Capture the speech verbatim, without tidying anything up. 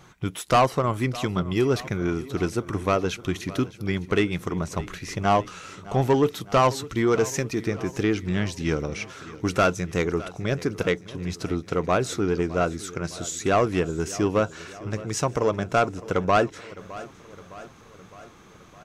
No total, foram vinte e uma mil as candidaturas aprovadas pelo Instituto de Emprego e Informação Profissional, com valor total superior a cento e oitenta e três milhões de euros. Os dados integram o documento entregue pelo Ministro do Trabalho, Solidariedade e Segurança Social, Vieira da Silva, na Comissão Parlamentar de Trabalho